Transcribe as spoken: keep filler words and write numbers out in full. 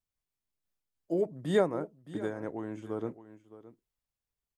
O bir yana bir de yani oyuncuların